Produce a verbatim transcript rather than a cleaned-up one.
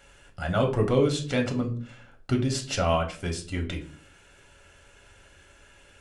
I now propose, gentlemen, to discharge this duty.